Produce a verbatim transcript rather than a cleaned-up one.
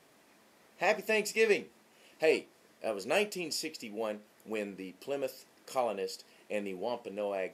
Happy Thanksgiving! Hey, it was nineteen sixty-one when the Plymouth colonists and the Wampanoag